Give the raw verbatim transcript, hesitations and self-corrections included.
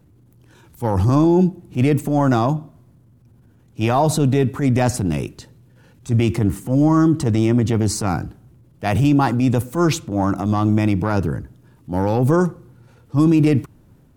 For whom he did foreknow, he also did predestinate to be conformed to the image of his Son, that he might be the firstborn among many brethren. Moreover, whom he did